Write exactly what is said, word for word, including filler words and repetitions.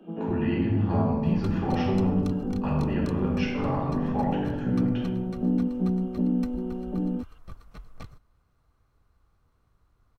Kollegen haben diese Forschungen an mehreren Sprachen fortgeführt.